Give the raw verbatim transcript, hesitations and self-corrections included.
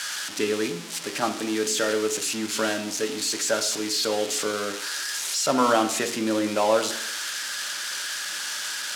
Daily, the company you had started with a few friends that you successfully sold for somewhere around fifty million dollars.